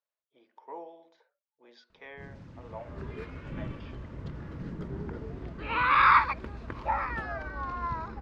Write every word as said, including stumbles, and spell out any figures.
He crawled with care along the bench.